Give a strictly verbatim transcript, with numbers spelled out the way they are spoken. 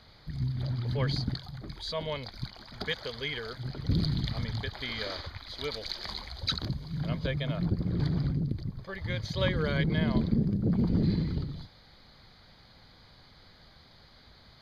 Before someone bit the leader, I mean bit the uh, swivel. And I'm taking a pretty good sleigh ride now.